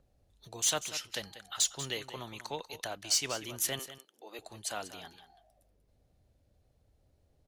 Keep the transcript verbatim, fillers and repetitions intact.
Gozatu zuten hazkunde ekonomiko eta bizi baldintzen hobekuntza aldian.